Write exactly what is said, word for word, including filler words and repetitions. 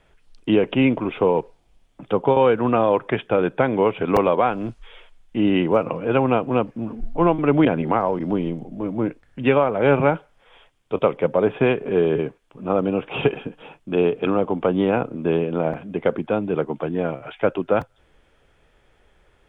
y aquí incluso tocó en una orquesta de tangos, el Lola Band, y bueno, era una, una, un hombre muy animado y muy, muy, muy... Llegó a la guerra, total, que aparece eh, nada menos que de, en una compañía de, la, de capitán de la compañía Askatuta,